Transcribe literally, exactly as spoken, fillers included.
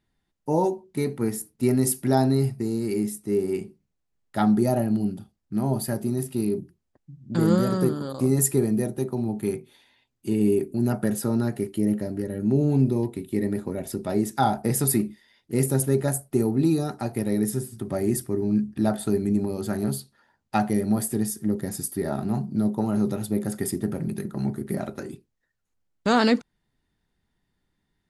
o que pues tienes planes de este, cambiar al mundo, ¿no? O sea, tienes que venderte, Ah, tienes que venderte como que eh, una persona que quiere cambiar el mundo, que quiere mejorar su país. Ah, eso sí, estas becas te obligan a que regreses a tu país por un lapso de mínimo dos años a que demuestres lo que has estudiado, ¿no? No como las otras becas que sí te permiten como que quedarte ahí. ah, no hay